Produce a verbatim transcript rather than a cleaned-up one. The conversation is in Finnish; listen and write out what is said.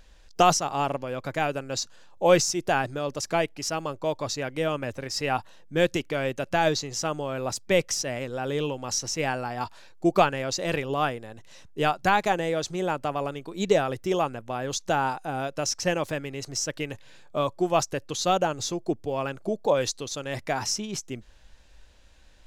tasa-arvo, joka käytännössä olisi sitä, että me oltaisiin kaikki samankokoisia geometrisia mötiköitä täysin samoilla spekseillä lillumassa siellä ja kukaan ei olisi erilainen. Ja tämäkään ei olisi millään tavalla niin kuin ideaali tilanne, vaan just tämä äh, tässä xenofeminismissäkin äh, kuvastettu sadan sukupuolen kukoistus on ehkä siistin.